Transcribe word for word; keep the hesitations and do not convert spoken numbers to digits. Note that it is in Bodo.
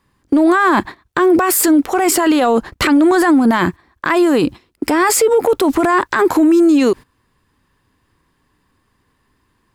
नङा, आं बासजों फरायसालियाव थांनो मोजां मोना। आयै, गासैबो गथ'फोरा आंखौ मिनियो।